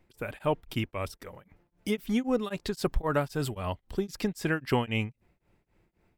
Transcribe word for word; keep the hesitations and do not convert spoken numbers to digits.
that help keep us going. If you would like to support us as well, please consider joining